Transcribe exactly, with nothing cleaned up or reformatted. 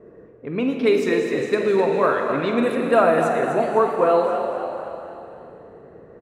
In many cases, it simply won't work, and even if it does, it won't work well